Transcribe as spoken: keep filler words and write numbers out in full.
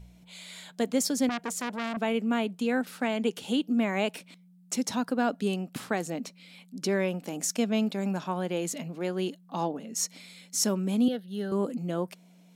But this was an episode where I invited my dear friend, Kate Merrick, to talk about being present during Thanksgiving, during the holidays, and really always. So many of you know